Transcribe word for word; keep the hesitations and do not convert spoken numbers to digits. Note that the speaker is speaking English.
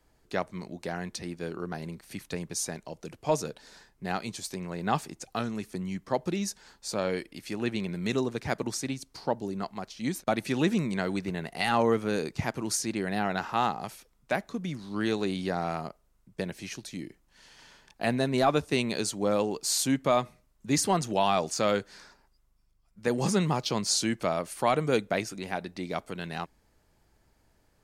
government will guarantee the remaining fifteen percent of the deposit. Now, interestingly enough, it's only for new properties. So if you're living in the middle of a capital city, it's probably not much use. But if you're living, you know, within an hour of a capital city or an hour and a half, that could be really uh, beneficial to you. And then the other thing as well, super, this one's wild. So there wasn't much on super. Frydenberg basically had to dig up an announcement.